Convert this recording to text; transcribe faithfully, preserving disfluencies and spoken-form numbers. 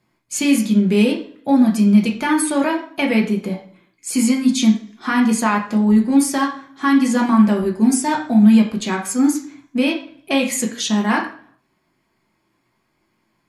Sezgin Bey onu dinledikten sonra evet dedi. Sizin için hangi saatte uygunsa, hangi zamanda uygunsa onu yapacaksınız ve el sıkışarak